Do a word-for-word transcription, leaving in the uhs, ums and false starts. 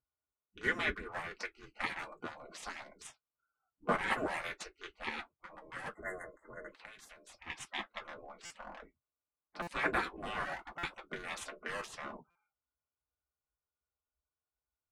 You may be ready to geek out about science, but I'm ready to geek out on the marketing and communications aspect of Emily's story. To find out more about the B S and Beer Show,